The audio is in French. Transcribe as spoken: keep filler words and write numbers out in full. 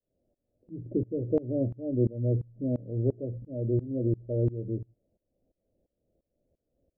puisque certains enfants de la nation ont vocation à devenir des travailleurs de